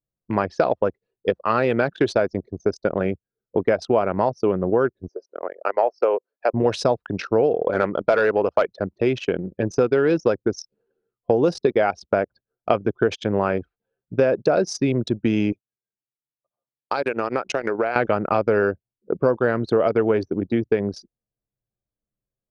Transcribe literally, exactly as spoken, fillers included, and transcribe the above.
myself. Like, if I am exercising consistently, well, guess what? I'm also in the Word consistently. I'm also have more self-control, and I'm better able to fight temptation. And so there is like this holistic aspect of the Christian life that does seem to be, I don't know, I'm not trying to rag on other programs or other ways that we do things